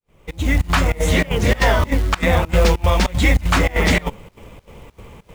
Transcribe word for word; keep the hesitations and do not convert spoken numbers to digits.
Get down, get down, little mama, get down.